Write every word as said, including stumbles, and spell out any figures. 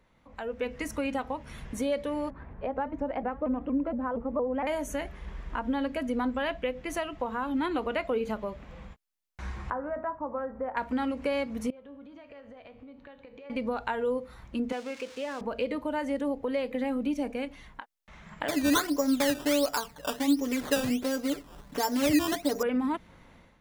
আৰু প্ৰেক্টিচ কৰি থাকক যেহেতু এটা পিছত এটা নতুনকৈ ভাল খবৰ ওলাই আছে আপোনালোকে যিমান পাৰে প্ৰেক্টিচ আৰু পঢ়া শুনা লগতে কৰি থাকক আৰু এটা খবৰ যে আপোনালোকে যেহেতু সুধি থাকে যে এডমিট কাৰ্ড কেতিয়া দিব আৰু ইণ্টাৰভিউ কেতিয়া হ'ব এইটো কথা যেহেতু সকলোৱে একেৰাহে সুধি থাকে আৰু যিমান গম পাইছোঁ অসম পুলিচৰ ইণ্টাৰভিউ জানুৱাৰী নহ'লে ফেব্ৰুৱাৰী মাহত